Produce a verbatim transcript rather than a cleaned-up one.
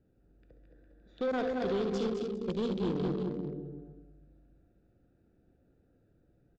сорок третий регион.